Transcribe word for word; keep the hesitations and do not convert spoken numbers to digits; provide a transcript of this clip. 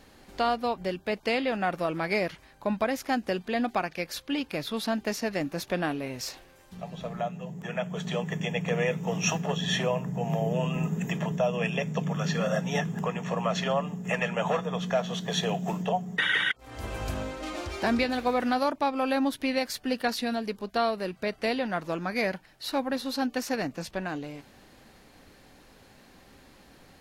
del P T, Leonardo Almaguer, comparezca ante el Pleno para que explique sus antecedentes penales. Estamos hablando de una cuestión que tiene que ver con su posición como un diputado electo por la ciudadanía, con información, en el mejor de los casos, que se ocultó. También el gobernador Pablo Lemus pide explicación al diputado del P T, Leonardo Almaguer, sobre sus antecedentes penales.